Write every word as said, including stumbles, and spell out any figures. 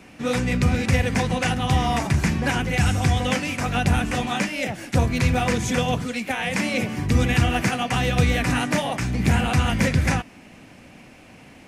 自分に向いてることだのなんて後戻りとか立ち止まり時には後ろを振り返り胸の中の迷いや葛藤絡まってくか